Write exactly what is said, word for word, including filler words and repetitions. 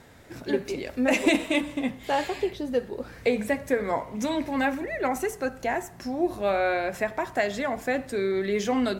Le pire. Mais bon, ça va faire quelque chose de beau. Exactement. Donc, on a voulu lancer ce podcast pour euh, faire partager, en fait, euh, les gens de notre